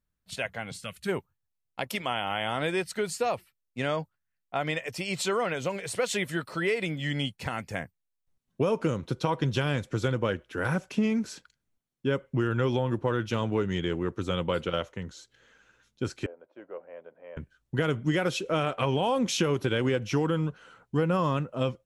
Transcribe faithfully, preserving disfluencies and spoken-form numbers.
that kind of stuff too. I keep my eye on it. It's good stuff, you know? I mean, to each their own, as long, especially if you're creating unique content. Welcome to Talking Giants, presented by DraftKings. Yep, we are no longer part of John Boy Media. We are presented by DraftKings. Just kidding. The two go hand in hand. We got a we got a, uh, a long show today. We have Jordan Raanan of